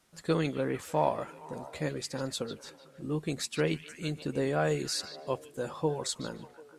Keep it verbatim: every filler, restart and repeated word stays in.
Not going very far, the alchemist answered, looking straight into the eyes of the horseman.